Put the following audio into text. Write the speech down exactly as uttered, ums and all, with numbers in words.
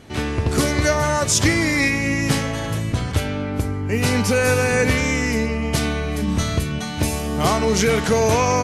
Kung городские интерьеры, а ну зеркало.